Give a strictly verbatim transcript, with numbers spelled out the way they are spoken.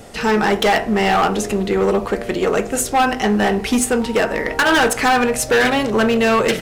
Time I get mail, I'm just going to do a little quick video like this one and then piece them together. I don't know, it's kind of an experiment. Let me know if